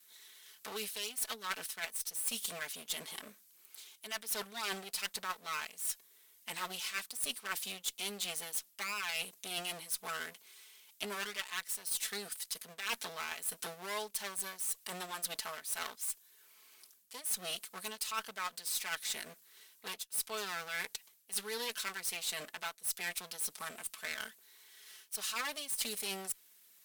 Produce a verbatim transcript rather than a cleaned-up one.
But we face a lot of threats to seeking refuge in him. In episode one, we talked about lies and how we have to seek refuge in Jesus by being in his word in order to access truth, to combat the lies that the world tells us and the ones we tell ourselves. This week, we're going to talk about distraction, which, spoiler alert, is really a conversation about the spiritual discipline of prayer. So how are these two things